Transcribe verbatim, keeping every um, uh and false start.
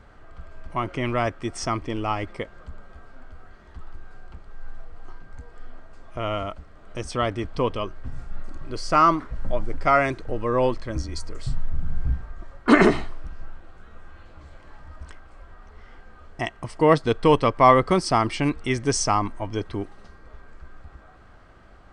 one can write it something like uh, let's write it total, the sum of the current over all transistors. And of course the total power consumption is the sum of the two.